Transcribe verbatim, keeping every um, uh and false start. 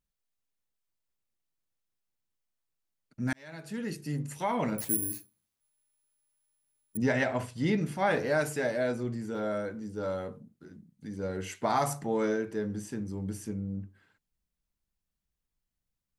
Naja, natürlich, die Frau natürlich. Ja, ja, auf jeden Fall. Er ist ja eher so dieser, dieser, dieser Spaßbold, der ein bisschen so ein bisschen.